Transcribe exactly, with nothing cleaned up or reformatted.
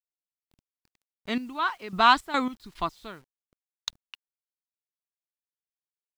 Ndoa ebaasa retu fa sor.